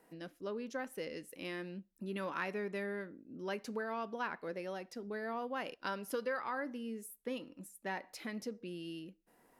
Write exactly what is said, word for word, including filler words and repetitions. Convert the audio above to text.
in the flowy dresses, and, you know, either they're like to wear all black or they like to wear all white. Um, so there are these things that tend to be